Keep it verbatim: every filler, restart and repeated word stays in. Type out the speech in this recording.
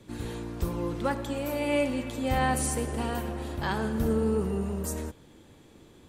Todo aquele que aceitar a luz